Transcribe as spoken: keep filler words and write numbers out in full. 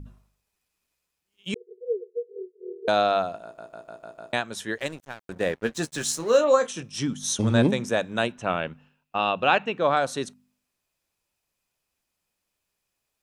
you uh, atmosphere any time of the day, but just there's a little extra juice when mm-hmm. that thing's at nighttime. Uh, but I think Ohio State's